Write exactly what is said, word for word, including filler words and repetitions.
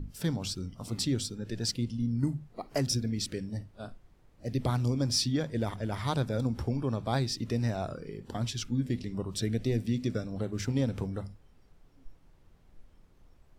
fem år siden og for ti år siden, at det, der skete lige nu, var altid det mest spændende? Ja. Er det bare noget, man siger, eller, eller har der været nogle punkter undervejs i den her øh, branches udvikling, hvor du tænker, det har virkelig været nogle revolutionerende punkter?